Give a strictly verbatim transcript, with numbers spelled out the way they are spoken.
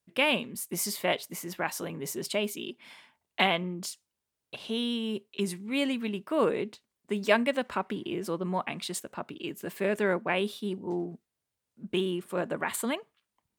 games. This is fetch, this is wrestling, this is chasey. And he is really, really good. The younger the puppy is, or the more anxious the puppy is, the further away he will be for the wrestling.